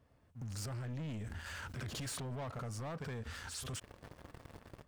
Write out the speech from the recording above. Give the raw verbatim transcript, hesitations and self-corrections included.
взагалі такі слова казати стосовно